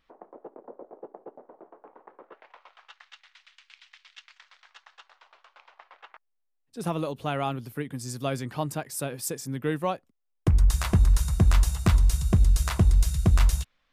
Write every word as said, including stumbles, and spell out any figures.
Just have a little play around with the frequencies of those in context so it sits in the groove right.